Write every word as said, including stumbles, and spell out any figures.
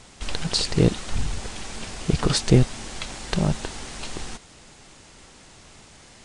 dot state equals state dot